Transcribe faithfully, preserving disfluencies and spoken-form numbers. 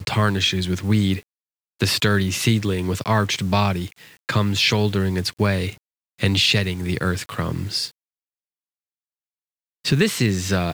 tarnishes with weed, the sturdy seedling with arched body comes shouldering its way and shedding the earth crumbs. So this is uh,